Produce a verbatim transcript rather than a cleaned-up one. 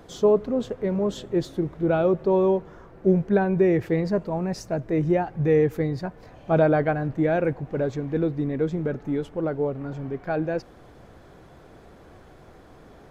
Nosotros hemos estructurado todo un plan de defensa, toda una estrategia de defensa para la garantía de recuperación de los dineros invertidos por la Gobernación de Caldas.